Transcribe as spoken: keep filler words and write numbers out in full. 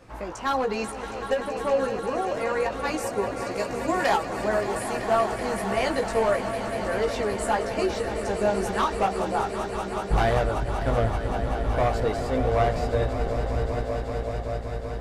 Fatalities, they're patrolling rural area high schools to get the word out that wearing a seatbelt is mandatory. They're issuing citations to those not buckled up. I haven't come across a single accident